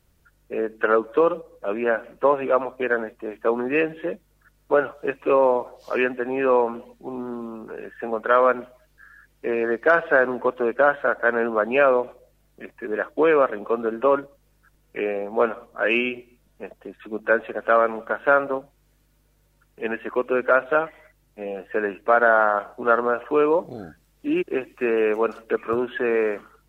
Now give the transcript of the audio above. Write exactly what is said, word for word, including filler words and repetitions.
eh, traductor, había dos, digamos, que eran este, estadounidenses. Bueno, esto habían tenido, un, eh, se encontraban eh, de casa, en un coto de casa, acá en el bañado este, de las cuevas, Rincón del Dol. Eh, bueno, ahí, este, circunstancias que estaban cazando, en ese coto de casa, eh, se le dispara un arma de fuego uh. y, este, bueno, le produce